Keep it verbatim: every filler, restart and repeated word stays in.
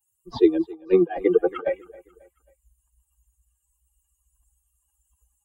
Seeing him lean back into the tray.